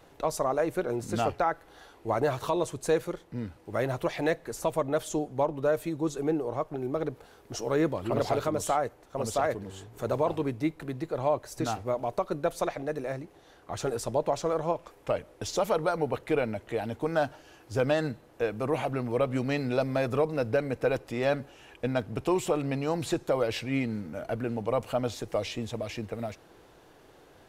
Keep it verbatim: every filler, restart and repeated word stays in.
تاثر على اي فرقه، المستشفى نعم. بتاعك، وبعدين هتخلص وتسافر م. وبعدين هتروح هناك. السفر نفسه برضو ده فيه جزء منه ارهاق، من المغرب مش قريبه، المغرب حوالي خمس ساعات خمس ساعات فده برضو بيديك بيديك ارهاق استشفى. نعم. بعتقد ده في صالح النادي الاهلي عشان اصاباته وعشان ارهاق. طيب السفر بقى مبكرا، انك يعني كنا زمان بنروح قبل المباراه بيومين، لما يضربنا الدم ثلاث ايام انك بتوصل من يوم ستة وعشرين قبل المباراه بخمس ستة وعشرين سبعة وعشرين ثمانية وعشرين